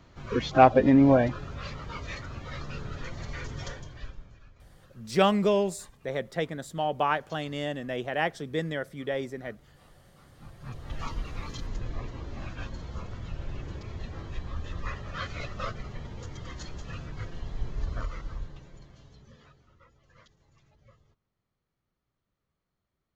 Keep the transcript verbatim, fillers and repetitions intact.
or stop it in any way. Jungles. They had taken a small biplane in, and they had actually been there a few days and had